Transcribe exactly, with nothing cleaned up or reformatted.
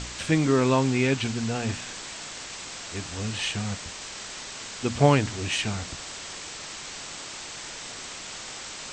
finger along the edge of the knife. It was sharp. The point was sharp.